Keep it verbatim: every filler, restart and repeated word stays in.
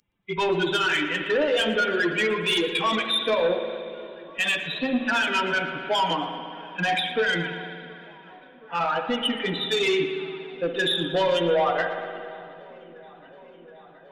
People design. And today I'm going to review the atomic stove, and at the same time I'm going to perform a, an experiment. Uh, I think you can see that this is boiling water.